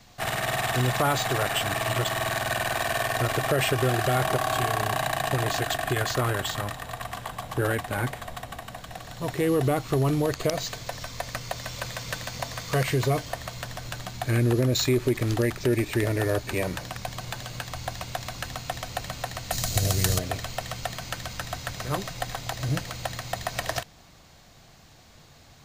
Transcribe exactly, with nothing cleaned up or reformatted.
in the fast direction. Just let the pressure build back up to twenty-six P S I or so. Be right back. Okay, we're back for one more test. Pressure's up, and we're going to see if we can break thirty-three hundred R P M. Whenever you're ready. No? Mm-hmm.